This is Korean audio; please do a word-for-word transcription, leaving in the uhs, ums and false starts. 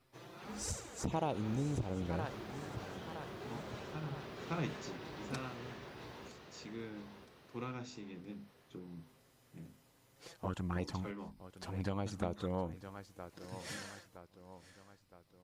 살아있는 사람인가요? 살아 살아 살아있지. 이 사람은 지금 돌아가시기에는 좀 네. 어, 좀 많이 정, 젊어. 어, 좀 정정하시다 좀. 정정하시다 좀. 정정하시다 좀. 정정하시다 좀.